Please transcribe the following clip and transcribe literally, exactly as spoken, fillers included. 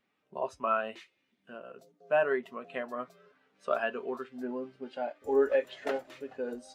lost my uh, battery to my camera, so I had to order some new ones, which I ordered extra because